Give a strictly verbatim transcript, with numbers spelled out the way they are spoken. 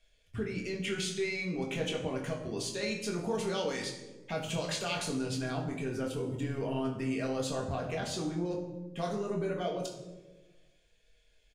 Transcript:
pretty interesting. We'll catch up on a couple of states. And of course, we always have to talk stocks on this now because that's what we do on the L S R podcast. So we will talk a little bit about what's